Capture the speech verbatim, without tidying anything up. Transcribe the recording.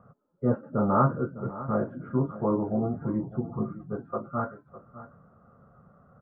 Erst danach ist es Zeit, Schlussfolgerungen für die Zukunft des Vertrags zu ziehen.